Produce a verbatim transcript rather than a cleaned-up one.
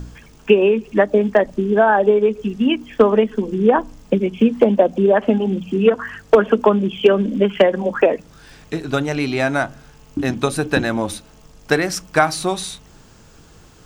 que es la tentativa de decidir sobre su vida, es decir, tentativa de feminicidio por su condición de ser mujer. Eh, doña Liliana, entonces tenemos tres casos